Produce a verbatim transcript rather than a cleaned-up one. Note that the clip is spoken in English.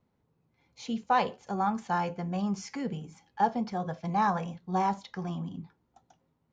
She fights alongside the main Scoobies up until the finale Last Gleaming.